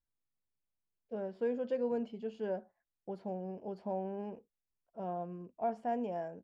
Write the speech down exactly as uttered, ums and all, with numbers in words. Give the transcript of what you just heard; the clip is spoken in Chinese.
对，所以说这个问题就是我从我从嗯二三年